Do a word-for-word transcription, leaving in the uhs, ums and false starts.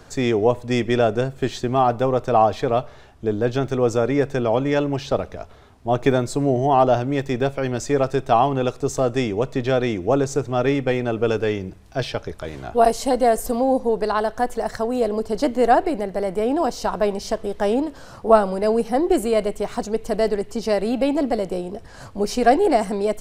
وفد بلاده في اجتماع الدورة العاشرة للجنة الوزارية العليا المشتركة، مؤكدا سموه على أهمية دفع مسيرة التعاون الاقتصادي والتجاري والاستثماري بين البلدين الشقيقين. وأشاد سموه بالعلاقات الأخوية المتجذرة بين البلدين والشعبين الشقيقين، ومنوها بزيادة حجم التبادل التجاري بين البلدين، مشيرا إلى أهمية